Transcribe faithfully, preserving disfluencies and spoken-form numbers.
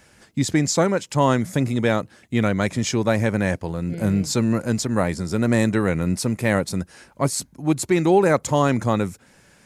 You spend so much time thinking about, you know, making sure they have an apple and, mm. and some and some raisins and a mandarin and some carrots. And I would spend all our time kind of